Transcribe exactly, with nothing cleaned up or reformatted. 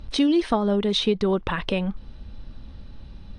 Julie followed as she adored packing.